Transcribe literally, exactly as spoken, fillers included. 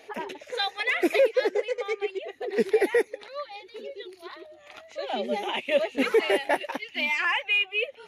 So when I say ugly, mama, you finna say that's rude, and then you just what? What she said? What she said? She said, hi, baby.